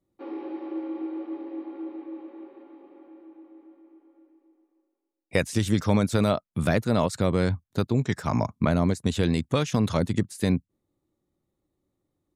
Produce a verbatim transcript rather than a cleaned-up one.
Herzlich willkommen zu einer weiteren Ausgabe der Dunkelkammer. Mein Name ist Michael Nickbosch und heute gibt es den